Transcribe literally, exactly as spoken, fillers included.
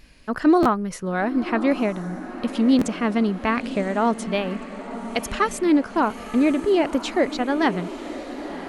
Now come along, Miss Laura, and have your hair done, if you mean to have any back hair at all today. It's past nine o'clock, and you're to be at the church at eleven.